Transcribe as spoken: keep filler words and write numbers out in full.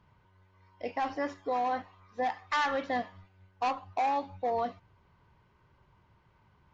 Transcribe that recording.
The combined score is the average of all four.